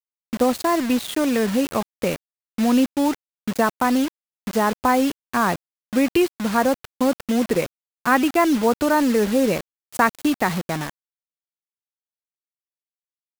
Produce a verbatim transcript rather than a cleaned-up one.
ᱫᱚᱥᱟᱨ ᱵᱤᱥᱥᱚ ᱞᱟᱹᱲᱦᱟᱹᱭ ᱚᱠᱛᱮ ᱢᱚᱱᱤᱯᱩᱨ, ᱡᱟᱯᱟᱱᱤ, ᱡᱟᱨᱯᱟᱭᱤ ᱟᱨ ᱵᱨᱤᱴᱤᱥ ᱵᱷᱟᱨᱚᱛ ᱯᱷᱟᱹᱫ ᱢᱩᱫᱽᱨᱮ ᱟᱹᱰᱤᱜᱟᱱ ᱵᱚᱛᱚᱨᱟᱱ ᱞᱟᱹᱲᱦᱟᱹᱭ ᱨᱮ ᱥᱟᱹᱠᱷᱤᱭ ᱛᱟᱦᱮᱸᱠᱟᱱᱟ ᱾